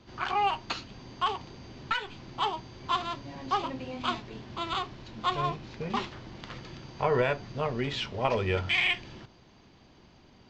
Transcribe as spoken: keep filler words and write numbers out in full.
I'm just gonna be unhappy. Okay, see? I'll wrap, I'll re-swaddle you.